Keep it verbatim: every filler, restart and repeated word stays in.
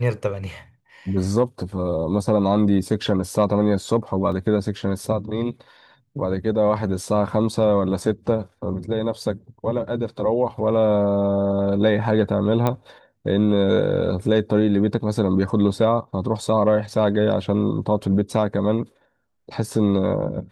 غير تمانية. بالظبط. فمثلا عندي سيكشن الساعة تمانية الصبح، وبعد كده سيكشن الساعة اتنين، وبعد كده واحد الساعة خمسة ولا ستة، فبتلاقي نفسك ولا قادر تروح ولا لاقي حاجة تعملها. لأن هتلاقي الطريق لبيتك مثلا بياخد له ساعة، هتروح ساعة رايح ساعة جاي عشان تقعد في البيت ساعة كمان. تحس إن